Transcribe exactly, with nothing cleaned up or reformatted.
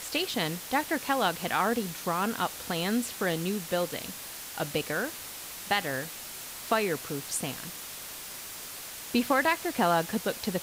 station, Doctor Kellogg had already drawn up plans for a new building, a bigger, better, fireproof S A N. Before Doctor Kellogg could look to the